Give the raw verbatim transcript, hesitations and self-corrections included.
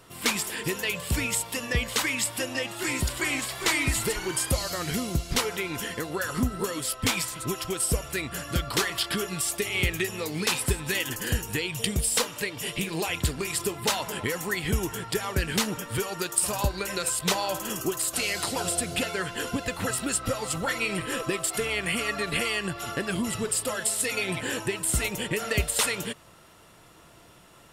Feast, and they'd feast, and they'd feast, and they'd feast, feast, feast. They would start on who pudding and rare who roast beast, which was something the Grinch couldn't stand in the least. And then they'd do something he liked least of all. Every who down in Whoville, the tall and the small, would stand close together with the Christmas bells ringing. They'd stand hand in hand, and the Who's would start singing. They'd sing and they'd sing.